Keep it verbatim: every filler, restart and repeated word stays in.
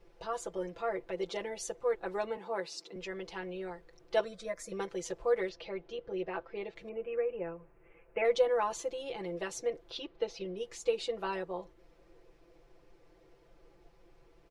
Possible in part by the generous support of Roman Horst in Germantown, New York. W G X C monthly supporters care deeply about creative community radio. Their generosity and investment keep this unique station viable.